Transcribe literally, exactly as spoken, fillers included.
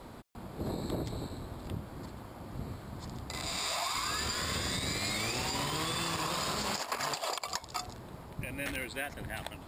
And then there's that that happened.